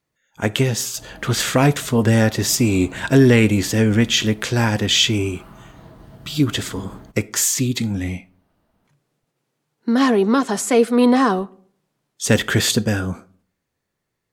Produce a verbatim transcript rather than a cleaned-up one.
I guess 'twas frightful there to see a lady so richly clad as she, beautiful exceedingly. "Mary, mother, save me now," said Christabel.